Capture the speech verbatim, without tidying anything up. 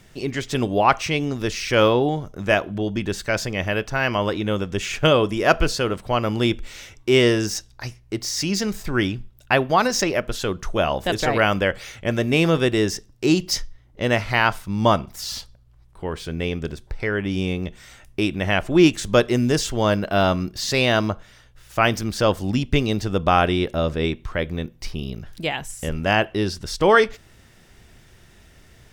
interest in watching the show that we'll be discussing ahead of time, I'll let you know that the show, the episode of Quantum Leap is, I, it's season three. I want to say episode twelve. That's it's right. Around there. And the name of it is Eight and a Half Months. Of course, a name that is parodying eight and a half weeks. But in this one, um, Sam finds himself leaping into the body of a pregnant teen. Yes. And that is the story.